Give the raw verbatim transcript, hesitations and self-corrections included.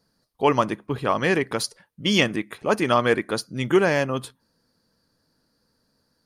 kolmandik Põhja-Ameerikast, viiendik Ladina-Ameerikast ning ülejäänud